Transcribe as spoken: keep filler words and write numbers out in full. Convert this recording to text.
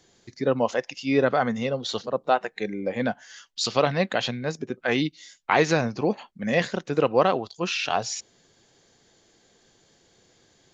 كتيره، الموافقات كتيره بقى من هنا، والسفاره بتاعتك اللي هنا والسفاره هناك، عشان الناس بتبقى ايه، عايزه تروح من الاخر تضرب ورق وتخش على